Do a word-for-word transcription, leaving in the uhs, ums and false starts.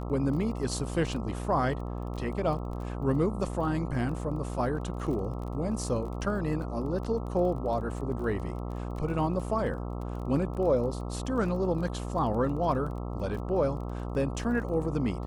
When the meat is sufficiently fried, take it up, remove the frying pan from the fire to cool. When so, turn in a little cold water for the gravy. Put it on the fire. When it boils, stir in a little mixed flour and water, let it boil, then turn it over the meat.